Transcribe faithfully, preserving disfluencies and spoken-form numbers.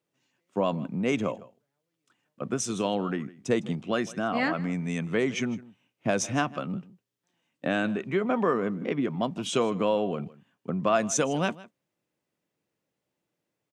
from NATO. But this is already taking place now. Yeah. I mean, the invasion has happened. And do you remember maybe a month or so ago when, when Biden said, we'll have